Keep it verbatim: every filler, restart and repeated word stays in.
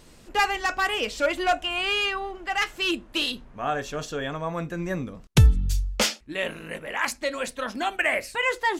Pintada en la pared, eso es lo que es un graffiti. Vale, Xoso, ya nos vamos entendiendo. ¡Les revelaste nuestros nombres! Pero están